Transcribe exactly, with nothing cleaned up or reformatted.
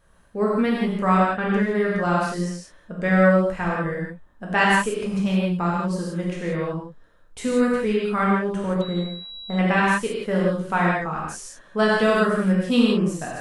Workmen had brought under their blouses a barrel of powder, a basket containing bottles of vitriol, two or three carnival torches, and a basket filled with fire pots, left over from the king's festival.